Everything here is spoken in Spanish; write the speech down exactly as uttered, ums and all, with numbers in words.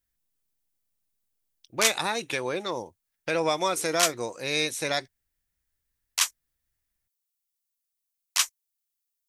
Bueno, ay, qué bueno. Pero vamos a hacer algo. Eh, ¿será